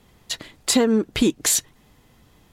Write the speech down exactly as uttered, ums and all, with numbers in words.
Tim Peaks.